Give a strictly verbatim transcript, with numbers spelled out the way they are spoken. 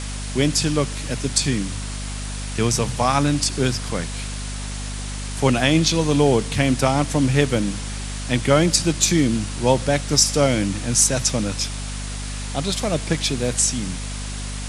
went to look at the tomb, there was a violent earthquake. For an angel of the Lord came down from heaven, and going to the tomb, rolled back the stone and sat on it. I'm just trying to picture that scene.